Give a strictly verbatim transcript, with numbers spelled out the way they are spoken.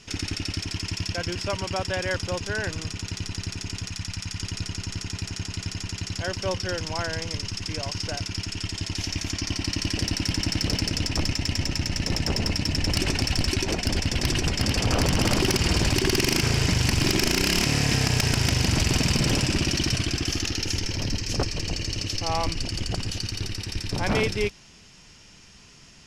Gotta do something about that air filter and air filter and wiring and be all set. Um, I made the